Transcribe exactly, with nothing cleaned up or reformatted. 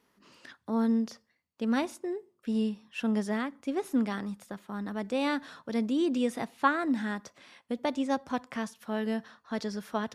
Und die meisten, wie schon gesagt, sie wissen gar nichts davon. Aber der oder die, die es erfahren hat, wird bei dieser Podcast-Folge heute sofort